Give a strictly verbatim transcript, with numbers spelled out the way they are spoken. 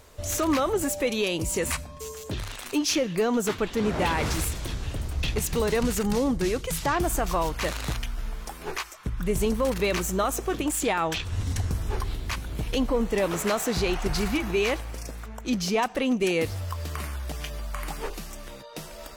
Somamos experiências. Enxergamos oportunidades. Exploramos o mundo e o que está à nossa volta. Desenvolvemos nosso potencial. Encontramos nosso jeito de viver e de aprender.